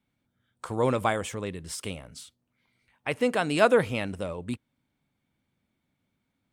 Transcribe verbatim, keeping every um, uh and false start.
coronavirus-related scans. I think on the other hand, though,